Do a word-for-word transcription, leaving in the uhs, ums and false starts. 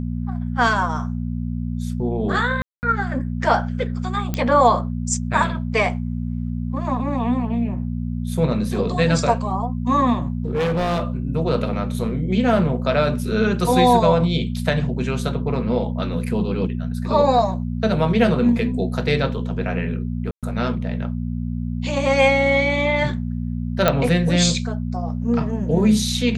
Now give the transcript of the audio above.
はあ。そう。ああ、なんか、出てることないけど、そんなあるはい。って。うんうんうんうん。そうなんですど、よ。で、どうでなんか、したか？うん。これはどこだったかなと、そのミラノからずーっとおスイス側お。に北に北上したところの、あの郷土料理なんですけど、おう。ただまあミラノでも結うん。構家庭だと食べられる料理かな、みたいな。へえ。うんただもうえ、全然、美味しかった。うんうあ、美味んうん。しい